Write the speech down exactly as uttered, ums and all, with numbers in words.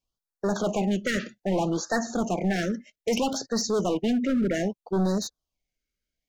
La fraternitat o l'amistat fraternal és l'expressió del vincle moral que uneix